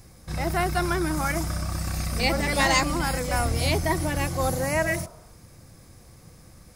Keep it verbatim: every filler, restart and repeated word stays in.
Estas están más mejores. Estas para, arreglado bien. Estas para correr.